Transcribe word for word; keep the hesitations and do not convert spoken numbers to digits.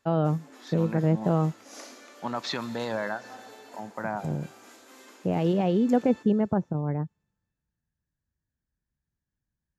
todo, sí, tal vez todo. Una opción B, ¿verdad? Como para... Eh, que ahí, ahí lo que sí me pasó ahora.